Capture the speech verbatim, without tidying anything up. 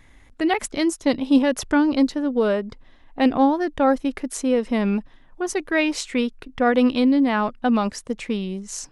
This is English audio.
The next instant he had sprung into the wood, and all that Dorothy could see of him was a gray streak darting in and out amongst the trees.